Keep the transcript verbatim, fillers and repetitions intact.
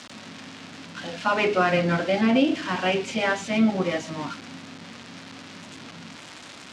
Alfabetoaren ordenari jarraitzea zen gure asmoa.